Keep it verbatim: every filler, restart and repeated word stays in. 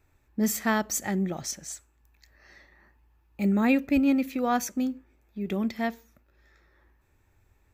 mishaps and losses. In my opinion, if you ask me, you don't have